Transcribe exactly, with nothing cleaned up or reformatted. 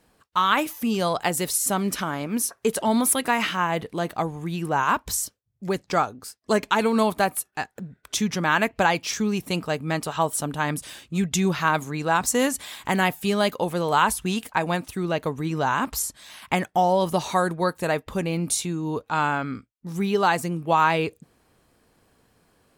I feel as if sometimes it's almost like I had like a relapse with drugs. Like, I don't know if that's uh, too dramatic, but I truly think like mental health, sometimes you do have relapses. And I feel like over the last week, I went through like a relapse, and all of the hard work that I've put into um, realizing why